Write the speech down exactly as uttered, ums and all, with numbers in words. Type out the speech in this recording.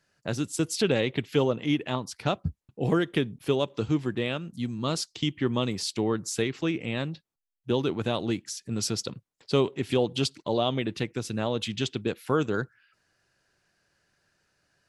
as it sits today, could fill an eight ounce cup, or it could fill up the Hoover Dam. You must keep your money stored safely and build it without leaks in the system. So if you'll just allow me to take this analogy just a bit further,